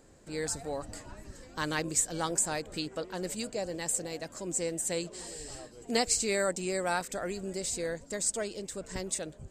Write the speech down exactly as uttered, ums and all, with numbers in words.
years of work, and I'm alongside people. And if you get an S N A that comes in, say, next year or the year after or even this year, they're straight into a pension.